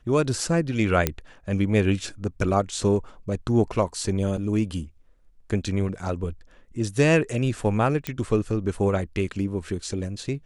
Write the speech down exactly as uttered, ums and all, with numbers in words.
You are decidedly right, and we may reach the Palazzo by two o'clock, Signor Luigi," continued Albert. "Is there any formality to fulfill before I take leave of your Excellency?"